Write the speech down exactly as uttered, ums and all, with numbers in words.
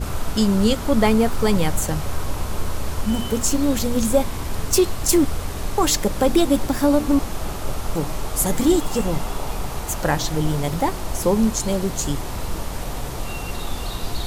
И никуда не отклоняться. Но почему же нельзя чуть-чуть, немножко побегать по холодному, согреть его? Спрашивали иногда солнечные лучи.